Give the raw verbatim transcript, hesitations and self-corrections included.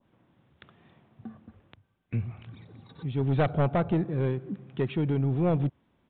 Je ne vous apprends pas quelque chose de nouveau en vous